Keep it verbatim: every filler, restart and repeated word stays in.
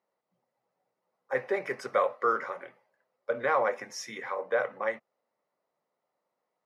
I think it's about bird hunting, but now I can see how that might